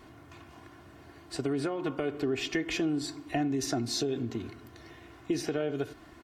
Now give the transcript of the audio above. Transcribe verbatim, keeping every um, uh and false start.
So the result of both the restrictions and this uncertainty is that over the